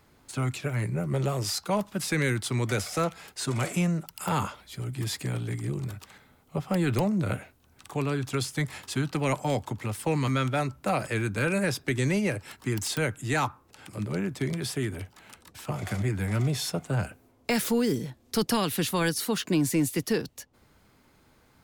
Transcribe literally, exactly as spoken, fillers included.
Ukraina, men landskapet ser mer ut som Odessa. Zooma in, ah, Georgiska legionen. Vad fan gör de där? Kolla utrustning, ser ut att vara A K-plattformar, men vänta, är det där en S P G nio? Bildsök, ja. Men då är det tyngre sidor. Fan, kan Wildring ha missat det här? F O I, Totalförsvarets forskningsinstitut.